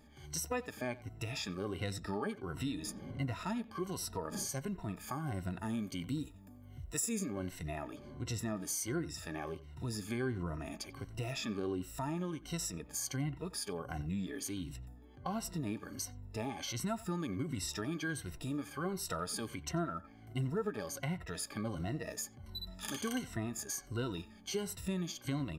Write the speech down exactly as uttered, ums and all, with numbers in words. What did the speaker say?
Despite the fact that Dash and Lily has great reviews and a high approval score of seven point five on I M D B, the season one finale, which is now the series finale, was very romantic, with Dash and Lily finally kissing at the Strand bookstore on New Year's Eve. Austin Abrams, Dash, is now filming movie Strangers with Game of Thrones star Sophie Turner and Riverdale's actress Camila Mendes. Midori Francis, Lily, just finished filming